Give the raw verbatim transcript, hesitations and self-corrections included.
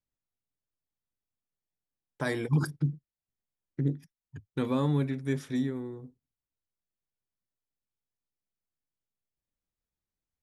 Está loco. Nos vamos a morir de frío.